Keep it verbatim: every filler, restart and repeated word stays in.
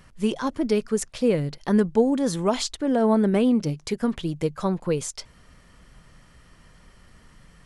The upper deck was cleared, and the boarders rushed below on the main deck to complete their conquest.